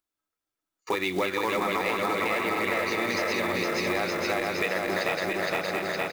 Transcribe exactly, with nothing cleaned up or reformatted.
Fue de igual forma la operación veracruzana.